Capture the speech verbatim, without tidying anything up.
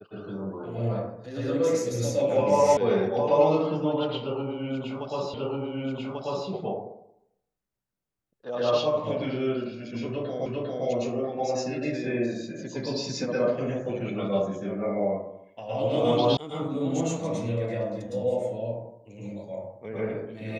Ouais. Elon Musk, ce sera pas En pour parlant, ouais, en parlant de président Drake, je l'ai revu, je crois, six- je l'ai revu, je crois, six fois. Et à Et à chaque chaque fois que je, je, je reprends, je reprends, je reprends la série, c'est c'est- c'est comme si c'était la première fois que je le regardais. C'est vraiment. Alors Alors là, moi, je, un- moi, je crois que je l'ai regardé trois fois, je crois. Oui, Ouais.